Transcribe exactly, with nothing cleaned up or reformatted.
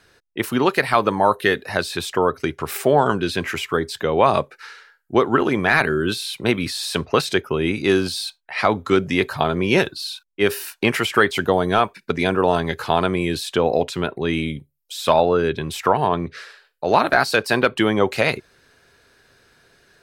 if we look at how the market has historically performed as interest rates go up, what really matters, maybe simplistically, is how good the economy is. If interest rates are going up, but the underlying economy is still ultimately solid and strong, a lot of assets end up doing okay.